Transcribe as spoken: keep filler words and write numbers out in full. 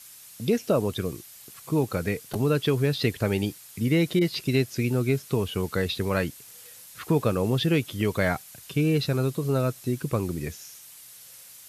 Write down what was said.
ゲストはもちろん、福岡で友達を増やしていくために、リレー形式で次のゲストを紹介してもらい、福岡の面白い起業家や経営者などとつながっていく番組です。